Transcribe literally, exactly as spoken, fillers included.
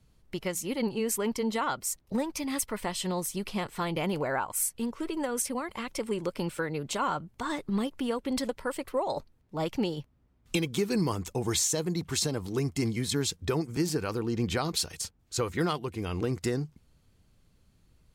Because you didn't use LinkedIn Jobs. LinkedIn has professionals you can't find anywhere else, including those who aren't actively looking for a new job, but might be open to the perfect role, like me. In a given month, over seventy percent of LinkedIn users don't visit other leading job sites. So if you're not looking on LinkedIn,